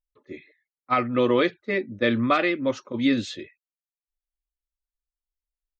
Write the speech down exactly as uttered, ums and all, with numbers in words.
al noroeste del Mare Moscoviense.